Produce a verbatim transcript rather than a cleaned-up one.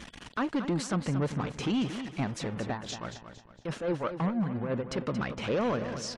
"I could do something with my teeth," answered the bachelor, "if they were only where the tip of my tail is."